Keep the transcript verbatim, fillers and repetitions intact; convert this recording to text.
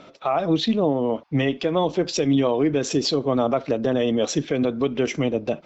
faire aussi. Là, on... Mais comment on fait pour s'améliorer? Ben, c'est ça qu'on embarque là-dedans. La M R C fait notre bout de chemin là-dedans.